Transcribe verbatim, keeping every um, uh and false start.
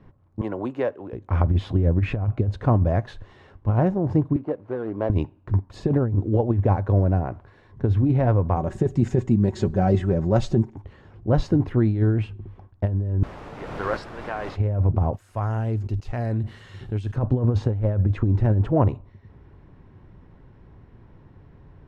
You know, we get, obviously every shop gets comebacks, but I don't think we get very many considering what we've got going on. Because we have about a fifty-fifty mix of guys who have less than less than three years, and then the rest of the guys have about five to ten. There's a couple of us that have between ten and twenty.